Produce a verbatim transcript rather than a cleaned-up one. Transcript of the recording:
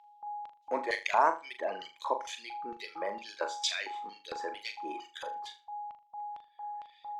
Und er gab mit einem Kopfnicken dem Männle das Zeichen, dass er wieder gehen könnte.